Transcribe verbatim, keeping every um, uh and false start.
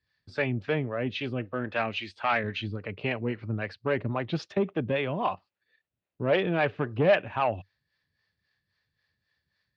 Same thing, right? She's, like, burnt out, she's tired, she's like, "I can't wait for the next break." I'm like, "Just take the day off." Right? And I forget how